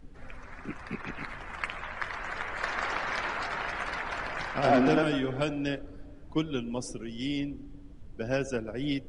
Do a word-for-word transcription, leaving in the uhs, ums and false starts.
عندما يهنئ كل المصريين بهذا العيد